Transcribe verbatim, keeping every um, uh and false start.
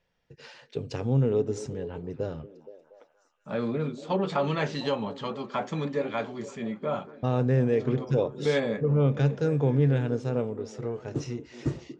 좀 자문을 얻었으면 합니다. 아유, 그럼 서로 자문하시죠. 뭐 저도 같은 문제를 가지고 있으니까 아, 네네, 저도 그렇죠. 네. 그러면 같은 고민을 하는 사람으로 서로 같이